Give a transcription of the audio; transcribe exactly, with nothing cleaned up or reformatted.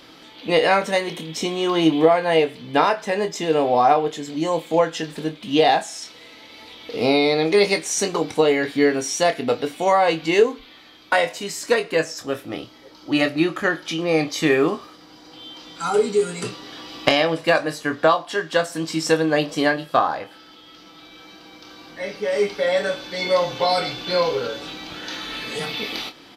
Now I'm trying to continue a run I have not tended to in a while, which is Wheel of Fortune for the D S. And I'm going to hit single player here in a second, but before I do, I have two Skype guests with me. We have Newkirk G-Man two. Howdy doody. And we've got Mister Belcher, Justin two seven nineteen ninety-five. A K A fan of female bodybuilders.